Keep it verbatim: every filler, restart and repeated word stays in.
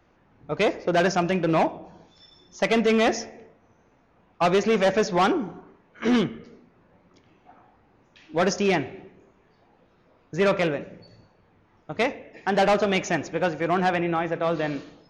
Okay, so that is something to know. Second thing is, obviously if F is one, what is T N? zero Kelvin. Okay, and that also makes sense, because if you don't have any noise at all, then